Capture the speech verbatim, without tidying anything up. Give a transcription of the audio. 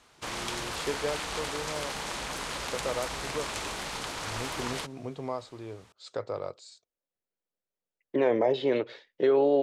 E chegar também na Cataratas do Iguaçu. Muito, muito, muito massa ali, as cataratas. Não, imagino. Eu